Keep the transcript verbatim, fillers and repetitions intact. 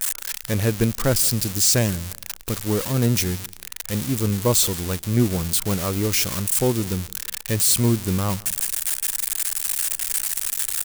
and had been pressed into the sand, but were uninjured, and even rustled like new ones when Alyosha unfolded them and smoothed them out.